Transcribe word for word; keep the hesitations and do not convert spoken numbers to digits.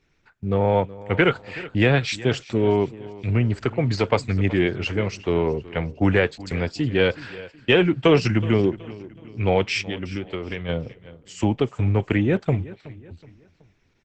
Но, во-первых, я считаю, что мы не в таком безопасном мире живем, что прям гулять в темноте. Я, я лю- тоже люблю ночь, я люблю это время суток, но при этом